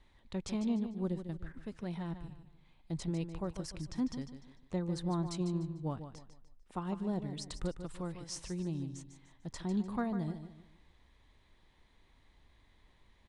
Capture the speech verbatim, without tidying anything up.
D'Artagnan would have been perfectly happy, and to make Porthos contented, there was wanting, what? Five letters to put before his three names, a tiny coronet,